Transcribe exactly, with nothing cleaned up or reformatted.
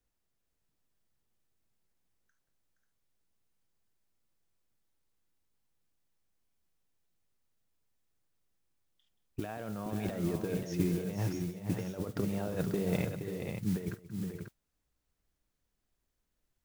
Claro, no, mira, yo te, si vienes, si tienes la oportunidad de, de, de, de